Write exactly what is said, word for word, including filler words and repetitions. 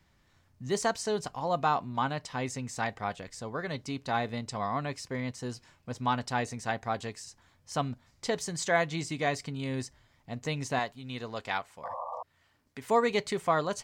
This episode's all about monetizing side projects, so we're going to deep dive into our own experiences with monetizing side projects, some tips and strategies you guys can use, and things that you need to look out for. Before we get too far, let's